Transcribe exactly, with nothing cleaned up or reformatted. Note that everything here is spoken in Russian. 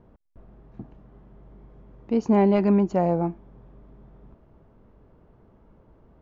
песня олега митяева.